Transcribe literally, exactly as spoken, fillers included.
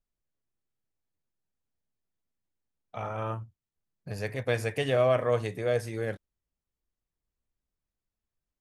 Ah, pensé que, pensé que llevaba roja y te iba a decir, "Oye,